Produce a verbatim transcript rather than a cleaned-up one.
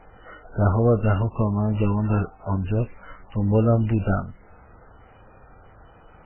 ده ها و ده ها کارمند جوان در آنجا دنبالم بودند.